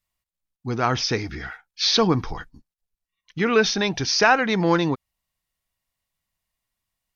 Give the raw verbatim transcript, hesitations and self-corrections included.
with our Savior. So important. You're listening to Saturday Morning with